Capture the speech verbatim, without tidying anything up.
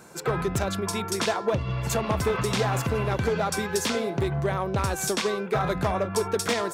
This girl could touch me deeply that way, turn my filthy ass clean. How could I be this mean? Big brown eyes, serene, got a caught up with the parents.